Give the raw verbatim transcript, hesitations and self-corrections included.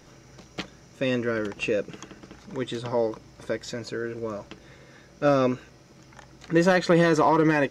fan driver chip, which is a Hall effect sensor as well. Um, this actually has an automatic